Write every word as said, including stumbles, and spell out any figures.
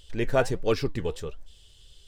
লেখা আছে পঁয়ষট্টি বছর।